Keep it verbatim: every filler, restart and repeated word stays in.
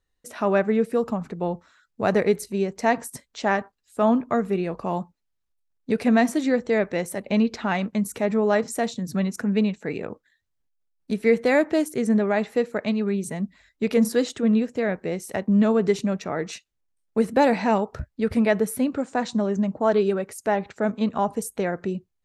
however you feel comfortable, whether it's via text, chat, phone, or video call. You can message your therapist at any time and schedule live sessions when it's convenient for you. If your therapist isn't the right fit for any reason, you can switch to a new therapist at no additional charge. With BetterHelp, you can get the same professionalism and quality you expect from in-office therapy.